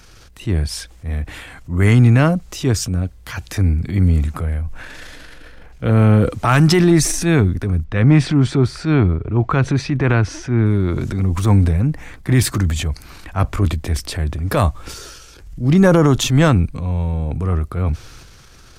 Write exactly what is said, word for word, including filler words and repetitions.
tears. 예, rain이나 tears나 같은 의미일 거예요. 어, 반젤리스, 그다음에 데미스 루소스, 로카스 시데라스 등으로 구성된 그리스 그룹이죠. 아프로디테스 차일드. 그러니까 우리나라로 치면 어, 뭐라 그럴까요?